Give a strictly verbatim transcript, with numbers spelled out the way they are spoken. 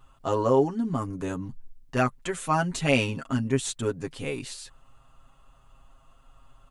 Alone among them, Doctor Fontaine understood the case.